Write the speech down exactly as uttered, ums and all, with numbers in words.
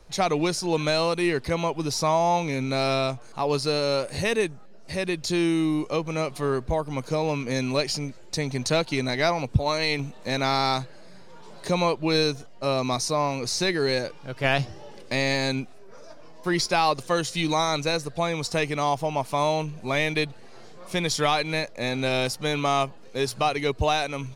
try to whistle a melody or come up with a song. And uh, I was uh, headed headed to open up for Parker McCullum in Lexington, Kentucky, and I got on a plane and I come up with uh, my song "Cigarette." Okay. And freestyled the first few lines as the plane was taking off on my phone. Landed, finished writing it, and uh, it's been my. It's about to go platinum